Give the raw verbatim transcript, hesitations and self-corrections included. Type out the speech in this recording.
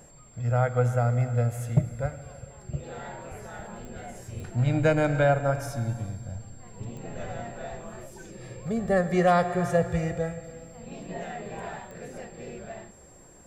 Virágozzál minden szívbe, minden ember nagy szívébe, minden virág közepébe,